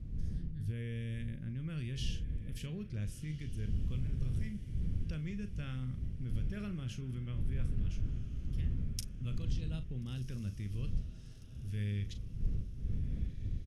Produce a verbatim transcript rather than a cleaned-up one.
ואני אומר, יש אפשרות להשיג את זה בכל מיני דרכים, תמיד אתה מוותר על משהו ומרוויח משהו. כן. והכל שאלה פה מה האלטרנטיבות, וכש...